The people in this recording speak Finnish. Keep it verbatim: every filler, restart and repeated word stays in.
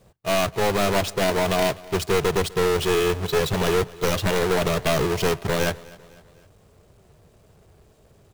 K V-vastaavana pystyy tutustumaan uusiin ihmisiin, sama juttu, jos haluaa luoda jotain uusia projekteja.